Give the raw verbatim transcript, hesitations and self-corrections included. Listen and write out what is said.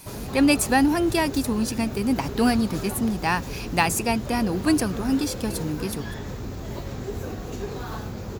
때문에 집안 환기하기 좋은 시간대는 낮 동안이 되겠습니다. 낮 시간대 한 오 분 정도 환기시켜주는 게 좋고